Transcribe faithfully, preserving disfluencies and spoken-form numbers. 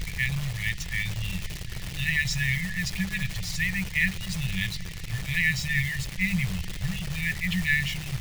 animal rights and law. I S A R is committed to saving animals' lives through I S A R's annual Worldwide International